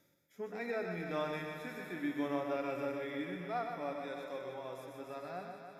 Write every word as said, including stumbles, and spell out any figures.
چون اگر می‌دانیم چیزی که بیگناه در نظر بگیریم وقت خواهد گشت تا به ما آسیب بزند،